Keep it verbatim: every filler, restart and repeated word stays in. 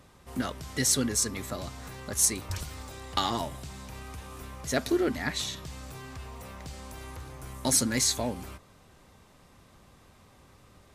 No, this one is the new fella. Let's see. Oh. Is that Pluto Nash? Also, nice phone.